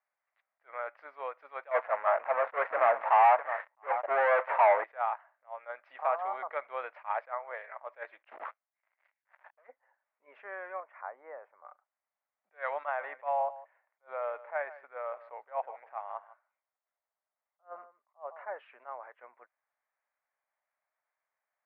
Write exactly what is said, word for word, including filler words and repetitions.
怎么制作制作教程嘛，他们说先把茶用锅炒一下，然后能激发出更多的茶香味，然后再去煮。哎，你是用茶叶是吗？对，我买了一包那个泰式的手标红茶。嗯，哦，泰式那我还真不。